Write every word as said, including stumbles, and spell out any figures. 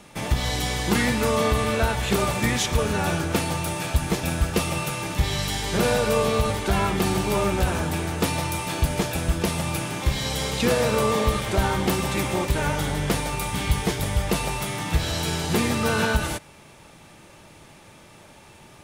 Που είναι όλα πιο δύσκολα, ερώτα μου όλα, και ερώτα μου τίποτα. Μη μ'